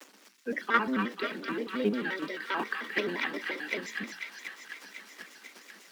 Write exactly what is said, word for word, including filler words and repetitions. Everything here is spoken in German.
Begraben mit der Mitglieder der Grabkapelle am Fenster.